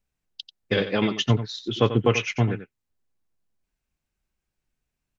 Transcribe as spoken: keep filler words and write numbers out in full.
É, é uma questão que só tu podes responder.